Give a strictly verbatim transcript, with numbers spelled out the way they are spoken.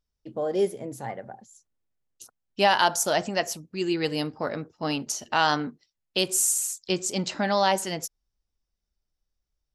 people. It is inside of us. Yeah, absolutely. I think that's a really, really important point. Um, it's, it's internalized and it's